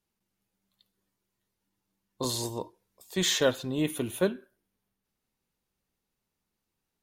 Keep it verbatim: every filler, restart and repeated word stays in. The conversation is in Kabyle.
Ẓẓed ticcert n yifelfel.